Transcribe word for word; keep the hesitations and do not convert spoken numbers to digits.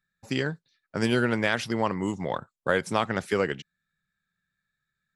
healthier, and then you're going to naturally want to move more, right? It's not going to feel like a